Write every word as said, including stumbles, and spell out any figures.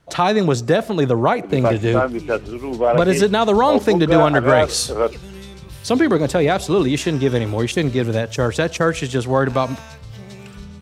Tithing was definitely the right thing to do. But is it now the wrong thing to do under grace? Some people are going to tell you, absolutely, you shouldn't give anymore. You shouldn't give to that church. That church is just worried about